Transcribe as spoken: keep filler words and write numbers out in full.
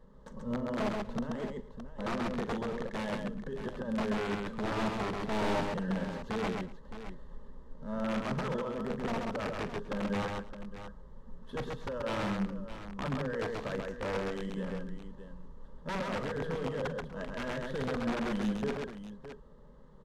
Uh, tonight, tonight, I'm going to take a look at Bitdefender's Collision Internet Security. Um, I've heard a lot of good things about Bitdefender. Just um, on various sites I read, and I don't know, it's really good. I, I actually have never used it.